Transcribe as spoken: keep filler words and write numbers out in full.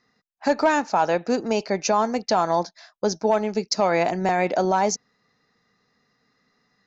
Her grandfather, bootmaker John Macdonald, was born in Victoria and married Eliza.